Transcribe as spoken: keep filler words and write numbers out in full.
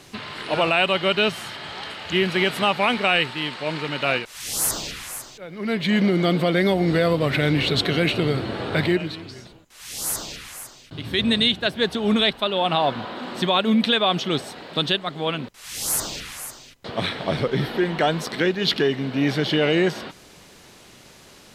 Aber leider Gottes gehen sie jetzt nach Frankreich, die Bronzemedaille. Ein Unentschieden und dann Verlängerung wäre wahrscheinlich das gerechtere Ergebnis. Ich finde nicht, dass wir zu Unrecht verloren haben. Sie waren unclever am Schluss, sonst hätten wir gewonnen. Also ich bin ganz kritisch gegen diese Schiris.